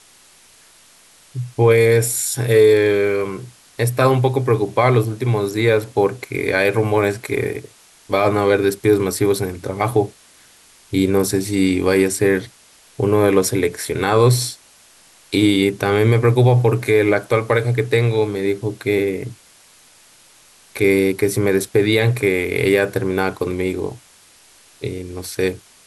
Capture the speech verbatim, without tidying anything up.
Pues eh, he estado un poco preocupado los últimos días porque hay rumores que van a haber despidos masivos en el trabajo y no sé si vaya a ser uno de los seleccionados. Y también me preocupa porque la actual pareja que tengo me dijo que, que, que si me despedían que ella terminaba conmigo y no sé.